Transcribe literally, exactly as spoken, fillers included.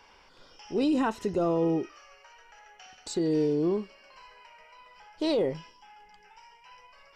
we have to go to here.